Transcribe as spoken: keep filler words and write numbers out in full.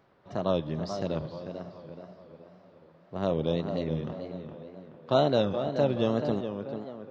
تراجم السلف وهؤلاء الأئمة. قال ترجمة